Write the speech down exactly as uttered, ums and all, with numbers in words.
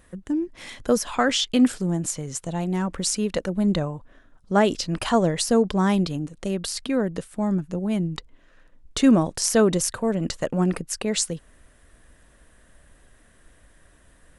them, those harsh influences that I now perceived at the window, light and color so blinding that they obscured the form of the wind, tumult so discordant that one could scarcely